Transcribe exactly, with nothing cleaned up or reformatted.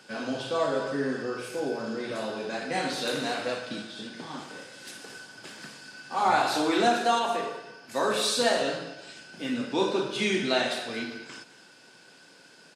And I'm going to start up here in verse four and read all the way back down to seven. That'll help keep us in context. All right, so we left off at verse seven in the book of Jude last week.